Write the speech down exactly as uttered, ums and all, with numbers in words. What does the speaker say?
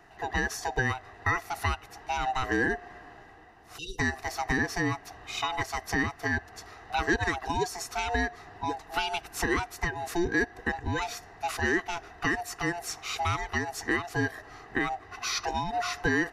på basis av birth effect D M B V. Feedback resultat Schönheitszeithaft darüber ein großes Thema und wenig Zeit, darum vorab an euch die Frage ganz, ganz schnell, ganz einfach. Ein Stromsport